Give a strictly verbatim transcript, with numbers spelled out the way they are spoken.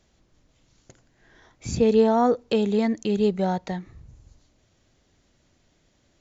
сериал элен и ребята